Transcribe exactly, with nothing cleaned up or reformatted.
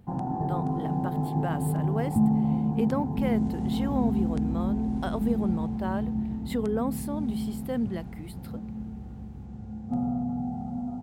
dans la partie basse à l'ouest et d'enquêtes géo-environnementales sur l'ensemble du système lacustre,